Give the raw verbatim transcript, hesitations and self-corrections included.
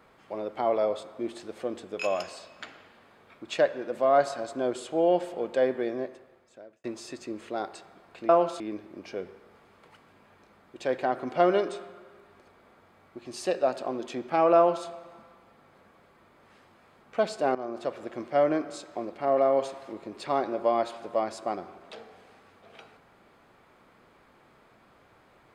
One of the parallels moves to the front of the vise. We check that the vise has no swarf or debris in it, so everything's sitting flat, clean and true. We take our component, we can sit that on the two parallels, press down on the top of the components, on the parallels, and we can tighten the vise with the vise spanner.